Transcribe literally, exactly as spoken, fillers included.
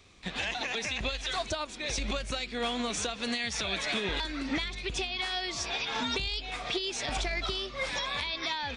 But she puts her, top she puts like her own little stuff in there, so it's cool. Um, mashed potatoes, big piece of turkey, and uh,